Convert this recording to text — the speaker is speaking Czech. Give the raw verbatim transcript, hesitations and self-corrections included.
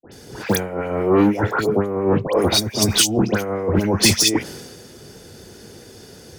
jak zaměstnanců v nemocnici